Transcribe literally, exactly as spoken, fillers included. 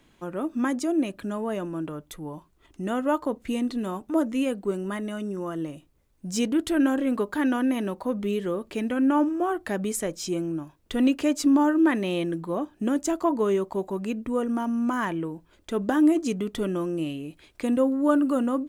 Moro ma jonek noweyo mondo otwo, norwako piendno modhi e gweng' mane onyuole. Ji duto noringo ka noneno kobiro kendo nomor kabisa chieng'no. To nikech mor mane en go, nochako goyo koko gi duol mamalo, to bang'e ji duto nong'eye. Kendo wuon go